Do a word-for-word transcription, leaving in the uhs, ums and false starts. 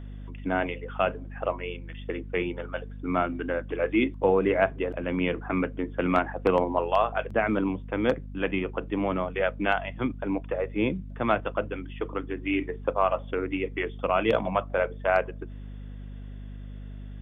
امتناني لخادم الحرمين الشريفين الملك سلمان بن عبد العزيز وولي عهده الأمير محمد بن سلمان حفظهم الله على الدعم المستمر الذي يقدمونه لأبنائهم المبتعثين، كما تقدم بالشكر الجزيل للسفارة السعودية في أستراليا ممثلة بسعادة